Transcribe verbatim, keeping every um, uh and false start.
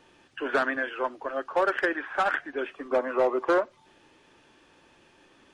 تو زمین اجرا میکنه و کار خیلی سختی داشتیم در این رابطه.